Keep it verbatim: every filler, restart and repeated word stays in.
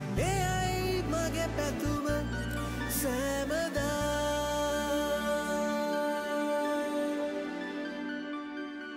එයයි මගේ පැතුම සෑමදා